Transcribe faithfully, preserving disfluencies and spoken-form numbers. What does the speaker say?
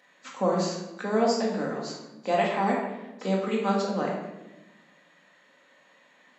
Of course, girls and girls. Get it, Hart? They are pretty much alike.